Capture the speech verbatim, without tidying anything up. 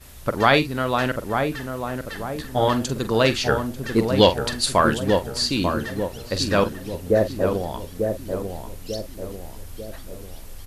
But right in our liner, but right in our liner, but right onto the glacier, onto the it glacier, looked, as far as one could see, as though it get along, get along, get along, get along.